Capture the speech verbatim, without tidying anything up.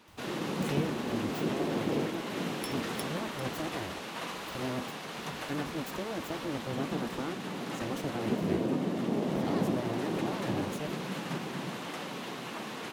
אנחנו צריכים לצאת מנקודת הנחה שמה שבא יקרה. אז באמת לא להמשיך